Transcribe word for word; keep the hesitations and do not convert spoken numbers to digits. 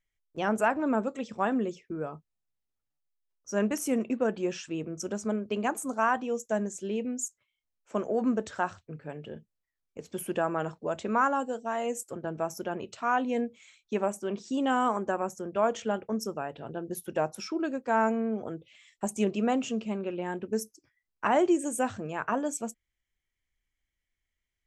Ja, und sagen wir mal wirklich räumlich höher. So ein bisschen über dir schwebend, sodass man den ganzen Radius deines Lebens von oben betrachten könnte. Jetzt bist du da mal nach Guatemala gereist und dann warst du da in Italien, hier warst du in China und da warst du in Deutschland und so weiter. Und dann bist du da zur Schule gegangen und hast die und die Menschen kennengelernt. Du bist all diese Sachen, ja, alles, was